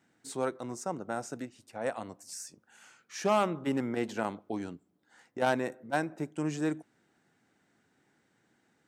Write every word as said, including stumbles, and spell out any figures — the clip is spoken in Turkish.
olarak anılsam da ben aslında bir hikaye anlatıcısıyım. Şu an benim mecram oyun. Yani ben teknolojileri